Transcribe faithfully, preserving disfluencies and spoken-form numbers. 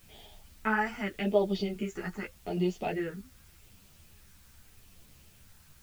I had ample opportunities to attack on this spider.